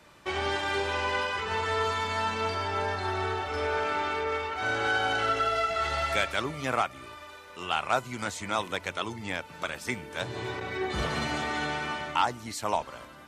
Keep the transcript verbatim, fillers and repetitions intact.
Catalunya Ràdio, la Ràdio Nacional de Catalunya presenta All i Salobra,